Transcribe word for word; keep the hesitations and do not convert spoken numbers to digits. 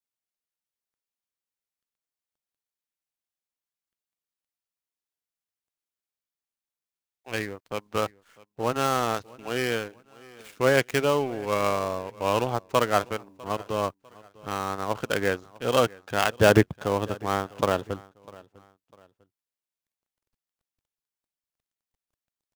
أيوه، طب هو أنا اسمه إيه، شوية كده و وهاروح أتفرّج على فيلم النهارده، آآ أنا واخد أجازة، إيه رأيك أعدّي عليك وآخدك معايا نتفرّج على فيلم؟